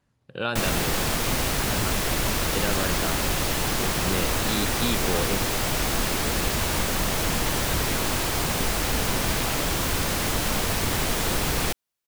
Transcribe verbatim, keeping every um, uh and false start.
ランダムで選ばれた、ね、いい、いい子です。